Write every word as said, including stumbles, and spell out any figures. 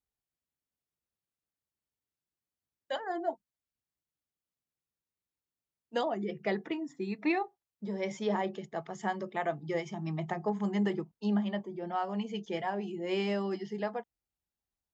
No, no, no. No, y es que al principio yo decía: "Ay, ¿qué está pasando?". Claro, yo decía: "A mí me están confundiendo". Yo imagínate, yo no hago ni siquiera video, yo soy la per